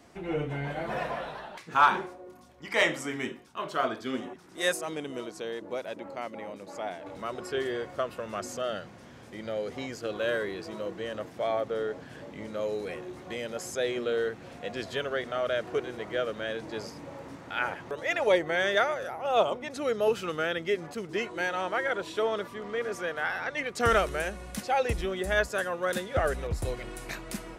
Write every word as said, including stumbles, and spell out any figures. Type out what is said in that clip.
Good, man. Hi. You came to see me. I'm Charlie Junior Yes, I'm in the military, but I do comedy on the side. My material comes from my son. You know, he's hilarious, you know, being a father, you know, and being a sailor, and just generating all that, putting it together, man, it's just, ah. From anyway, man, y'all, uh, I'm getting too emotional, man, and getting too deep, man. Um, I got a show in a few minutes, and I, I need to turn up, man. Charlie Junior, hashtag I'm running, you already know the slogan.